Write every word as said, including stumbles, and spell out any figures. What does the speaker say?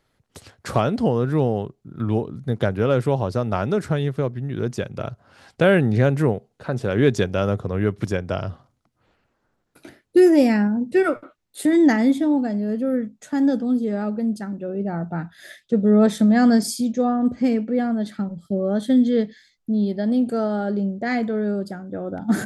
传统的这种逻那感觉来说，好像男的穿衣服要比女的简单，但是你看这种看起来越简单的，可能越不简单。对的呀，就是其实男生我感觉就是穿的东西要更讲究一点儿吧，就比如说什么样的西装配不一样的场合，甚至你的那个领带都是有讲究的。